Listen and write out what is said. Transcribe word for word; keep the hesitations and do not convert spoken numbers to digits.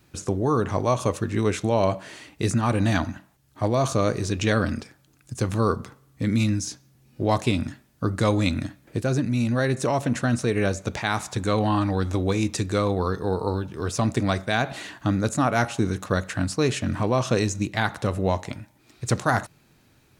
The word halacha for Jewish law is not a noun. Halacha is a gerund. It's a verb. It means walking or going. It doesn't mean, right, it's often translated as the path to go on or the way to go or or, or, or something like that. Um, that's not actually the correct translation. Halacha is the act of walking. It's a practice.